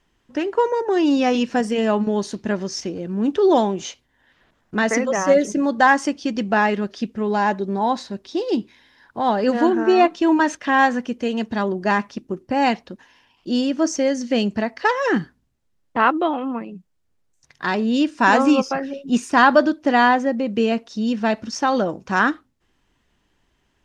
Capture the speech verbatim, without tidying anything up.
Não tem como a mãe ir aí fazer almoço para você, é muito longe. Mas se você Verdade. se mudasse aqui de bairro aqui pro lado nosso aqui, ó, eu vou ver Aham. aqui umas casas que tenha para alugar aqui por perto e vocês vêm para cá. Tá bom, mãe. Aí faz Não, eu vou isso. fazer. E sábado traz a bebê aqui e vai pro salão, tá?